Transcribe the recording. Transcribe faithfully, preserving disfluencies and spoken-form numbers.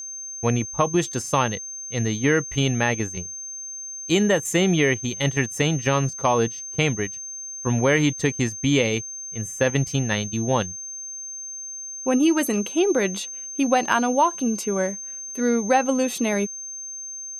when he published a sonnet in the European magazine. In that same year, he entered Saint John's College, Cambridge, from where he took his B A in seventeen ninety-one. When he was in Cambridge, he went on a walking tour through revolutionary